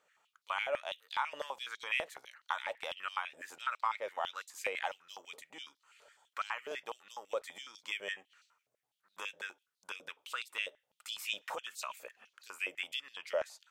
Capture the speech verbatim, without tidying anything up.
But I don't, I don't know if there's a good answer there. I, I you know, I, this is not a podcast where I like to say I don't know what to do, but I really don't know what to do given the the, the, the place that D C put itself in, because they, they didn't address